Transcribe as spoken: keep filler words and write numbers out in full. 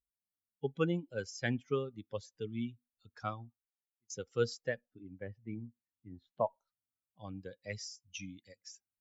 Opening a central depository account is the first step to investing in stocks on the S G X.